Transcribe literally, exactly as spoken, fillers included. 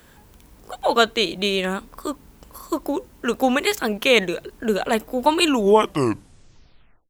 ก็ปกติดีนะคือคือกูหรือกูไม่ได้สังเกตหรือหรืออะไรกูก็ไม่รู้อะแต่